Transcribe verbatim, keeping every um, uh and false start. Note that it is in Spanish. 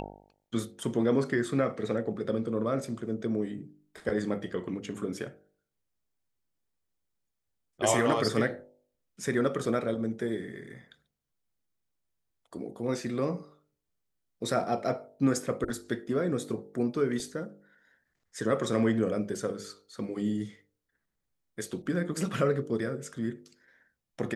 pues supongamos que es una persona completamente normal, simplemente muy carismática o con mucha influencia. No, Sería una no, es que persona, sería una persona realmente, ¿cómo, cómo decirlo? O sea, a, a nuestra perspectiva y nuestro punto de vista, sería una persona muy ignorante, ¿sabes? O sea, muy estúpida, creo que es la palabra que podría describir. Porque